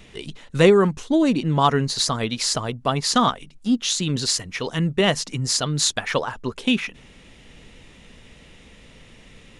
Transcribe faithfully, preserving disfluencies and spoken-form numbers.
They are employed in modern society side by side. Each seems essential and best in some special application.